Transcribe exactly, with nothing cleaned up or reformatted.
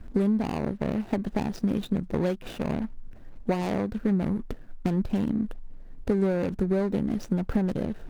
Linda Oliver had the fascination of the lake shore, wild, remote, untamed, the lure of the wilderness and the primitive.